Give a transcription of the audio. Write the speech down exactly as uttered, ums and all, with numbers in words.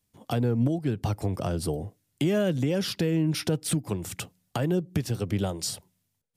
Eine Mogelpackung also. Eher Leerstellen statt Zukunft. Eine bittere Bilanz.